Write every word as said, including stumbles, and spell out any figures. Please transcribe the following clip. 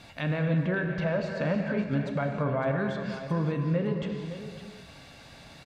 and have endured tests and treatments by providers who have admitted to